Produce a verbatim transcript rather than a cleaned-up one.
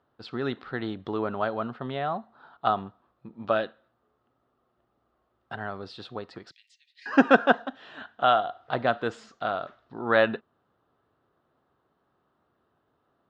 this really pretty blue and white one from Yale, um, but I don't know, it was just way too expensive. uh, I got this uh, red